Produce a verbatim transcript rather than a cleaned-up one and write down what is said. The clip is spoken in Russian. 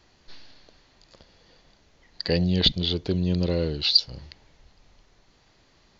конечно же ты мне нравишься